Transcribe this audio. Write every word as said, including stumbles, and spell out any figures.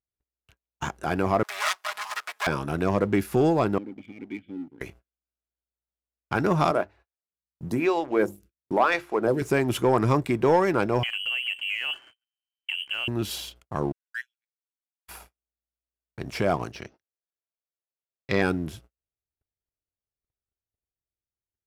I know how to be up, I know how to be down. I know how to be full. I know how to be hungry. I know how to deal with life when everything's going hunky-dory, and I know how things are rough and challenging. And